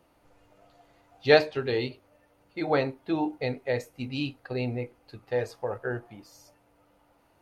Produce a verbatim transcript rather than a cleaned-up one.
Yesterday, he went to an S T D clinic to test for herpes.